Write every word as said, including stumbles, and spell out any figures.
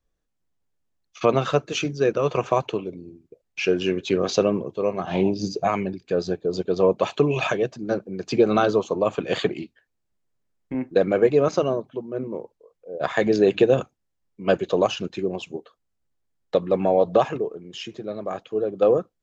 فانا خدت شيت زي ده ورفعته للشات جي بي تي مثلا، قلت له انا عايز اعمل كذا كذا كذا، وضحت له الحاجات اللي النتيجه اللي انا عايز اوصل لها في الاخر ايه. مم. لما باجي مثلا اطلب منه آه، حاجه زي كده، ما بيطلعش نتيجه مظبوطه. طب لما اوضح له ان الشيت اللي انا بعته لك دوت